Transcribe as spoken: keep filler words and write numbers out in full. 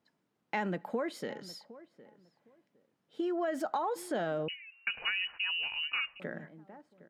and the courses. He was also an investor.